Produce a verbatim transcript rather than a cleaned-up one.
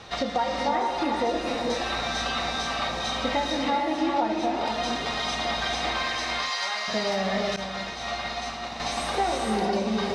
to bite-sized pieces. Depends on how big you like them. They're so easy.